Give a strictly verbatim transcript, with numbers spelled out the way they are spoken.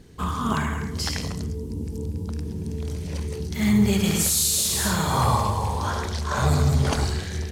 heart. And it is so hungry.